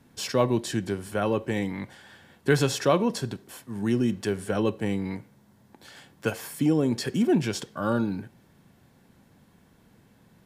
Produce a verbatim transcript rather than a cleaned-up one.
struggle to developing, there's a struggle to de- really developing the feeling to even just earn